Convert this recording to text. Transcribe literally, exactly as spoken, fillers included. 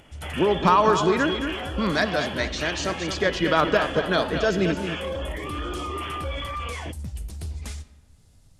World powers leader? Hmm, that doesn't make sense. Something sketchy about that, but no, it doesn't even...